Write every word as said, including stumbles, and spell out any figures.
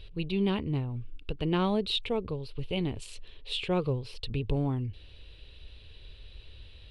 We do not know, but the knowledge struggles within us, struggles to be born.